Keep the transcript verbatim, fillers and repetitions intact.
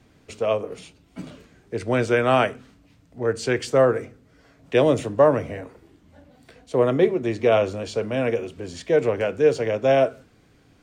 to others. It's Wednesday night. We're at six thirty. Dylan's from Birmingham. So when I meet with these guys and they say, man, I got this busy schedule, I got this, I got that,